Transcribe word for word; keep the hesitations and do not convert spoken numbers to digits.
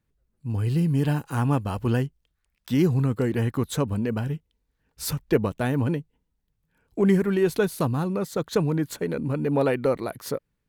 मैले मेरा आमाबाबुलाई के हुन गइरहेको छ भन्नेबारे सत्य बताएँ भने उनीहरूले यसलाई सम्हाल्न सक्षम हुने छैनन् भन्ने मलाई डर लाग्छ।